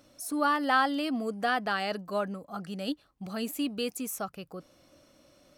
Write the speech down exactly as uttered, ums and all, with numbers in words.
सुआलालले मुद्दा दायर गर्नुअघि नै भैँसी बेचिसकेको